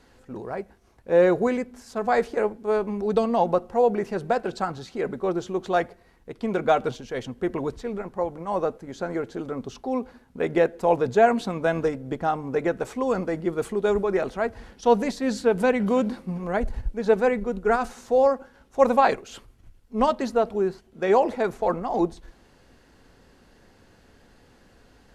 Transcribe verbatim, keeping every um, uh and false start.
flu, right? Uh, will it survive here? Um, we don't know, but probably it has better chances here because this looks like a kindergarten situation. People with children probably know that you send your children to school, they get all the germs, and then they become, they get the flu, and they give the flu to everybody else, right? So this is a very good, right? This is a very good graph for, for the virus. Notice that with, they all have four nodes,